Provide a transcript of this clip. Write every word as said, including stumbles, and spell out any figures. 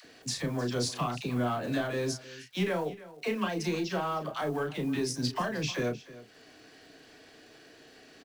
whom we're just talking about, and that is, you know, in my day job, I work in business partnership.